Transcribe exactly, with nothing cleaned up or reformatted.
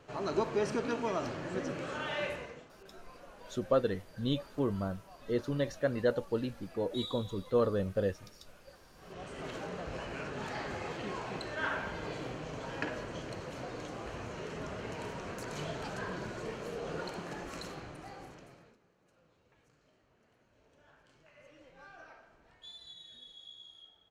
Su padre, Nick Fuhrman, es un ex candidato político y consultor de empresas.